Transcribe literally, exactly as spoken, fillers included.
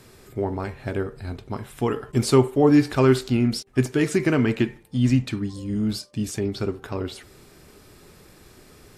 for my header and my footer. And so for these color schemes, it's basically going to make it easy to reuse the same set of colors